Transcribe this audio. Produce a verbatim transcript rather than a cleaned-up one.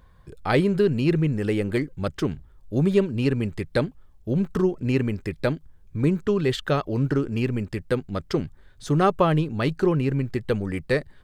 ஐந்து நீர்மின் நிலையங்கள் மற்றும் உமியம் நீர்மின் திட்டம், உம்ட்ரூ நீர்மின் திட்டம், மின்ட்டு லெஷ்கா ஒன்று நீர்மின் திட்டம் மற்றும் சுனாபானி மைக்ரோ நீர்மின் திட்டம் உள்ளிட்ட